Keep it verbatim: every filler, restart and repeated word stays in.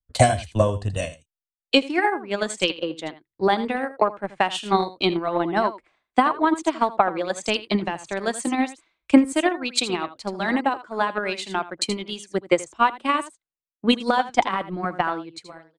cash flow today. If you're a real estate agent, lender, or professional in Roanoke that wants to help our real estate investor listeners, consider reaching out to learn about collaboration opportunities with this podcast. We'd love to add more value to our